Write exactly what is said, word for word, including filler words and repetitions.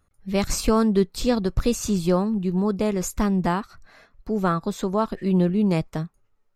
Version de tir de précision du modèle standard pouvant recevoir une lunette.